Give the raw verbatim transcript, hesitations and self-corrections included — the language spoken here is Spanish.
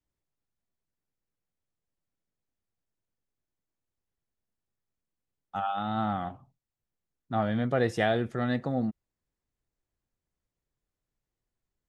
Ah, no, a mí me parecía el frontend como